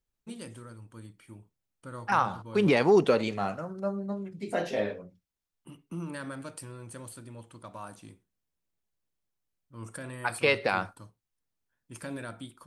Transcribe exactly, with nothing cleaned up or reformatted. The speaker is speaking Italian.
Miglia è durato un po' di più, però comunque Ah, quindi hai poi... avuto Rima, non, non- non ti facevo. Eh, ma infatti non siamo stati molto capaci. Il cane A che età? soprattutto. Il cane era piccolo.